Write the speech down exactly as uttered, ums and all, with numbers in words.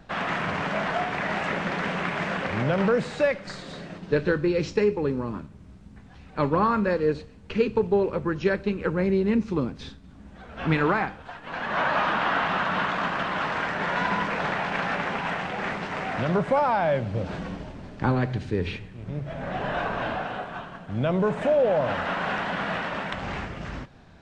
Number six. That there be a stable Iran. Iran that is capable of rejecting Iranian influence. I mean, Iraq. Number five. I like to fish. Mm-hmm. Number four.